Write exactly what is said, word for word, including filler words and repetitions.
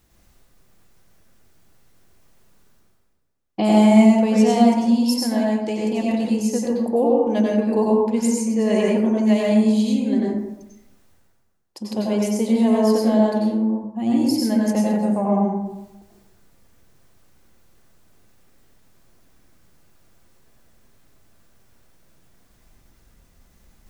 É, pois é, tem isso, né? Daí tem a preguiça do corpo, né? Porque o corpo precisa economizar energia, né? Então talvez esteja relacionado a isso, né? De certa forma.